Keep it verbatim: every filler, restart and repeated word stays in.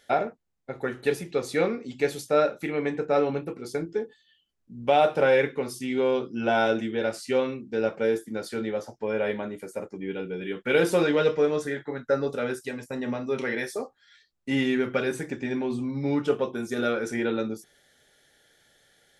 a cualquier situación y que eso está firmemente atado al momento presente, va a traer consigo la liberación de la predestinación y vas a poder ahí manifestar tu libre albedrío. Pero eso igual lo podemos seguir comentando otra vez, que ya me están llamando de regreso y me parece que tenemos mucho potencial a seguir hablando.